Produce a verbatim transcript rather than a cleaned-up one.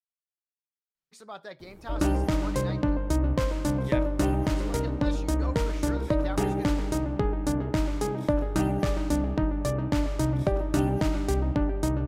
About that game, Toss, twenty nineteen. Yeah. Like, unless you know for sure that the camera's going